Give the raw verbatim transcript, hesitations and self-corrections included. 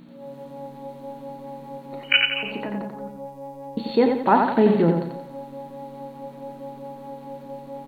Исчез, Пасха идет.